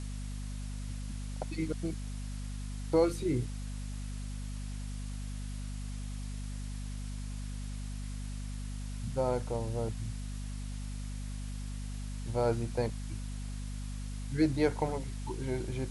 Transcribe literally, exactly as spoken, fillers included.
Oui, toi aussi. D'accord, vas-y. Vas-y, t'inquiète. Je vais te dire comment je, je- j'ai